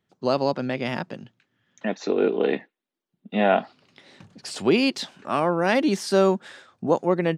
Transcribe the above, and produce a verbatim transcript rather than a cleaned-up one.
level up and make it happen. Absolutely. Yeah. Sweet. All righty. So what we're going to